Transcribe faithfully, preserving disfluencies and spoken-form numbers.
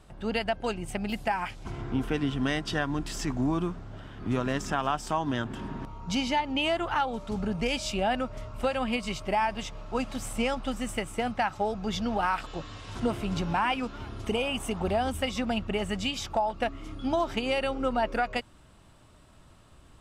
da Polícia Militar. Infelizmente é muito seguro, violência lá só aumenta. De janeiro a outubro deste ano, foram registrados oitocentos e sessenta roubos no Arco. No fim de maio, três seguranças de uma empresa de escolta morreram numa troca